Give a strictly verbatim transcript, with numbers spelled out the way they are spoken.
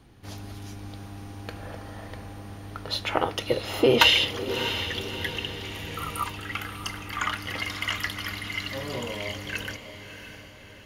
Just try not to get a fish.